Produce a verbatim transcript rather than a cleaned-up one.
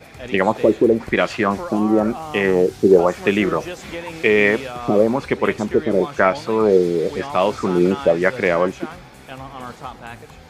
digamos, cuál fue la inspiración también eh, que llevó a este libro. Eh, sabemos que, por ejemplo, para el caso de Estados Unidos, que había creado el